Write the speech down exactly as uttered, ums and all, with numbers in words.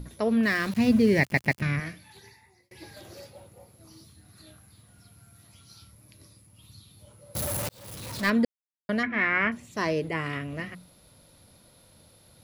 ต้มน้ำให้เดือดนะคะน้ำเดือดแล้วนะคะใส่ด่างนะคะ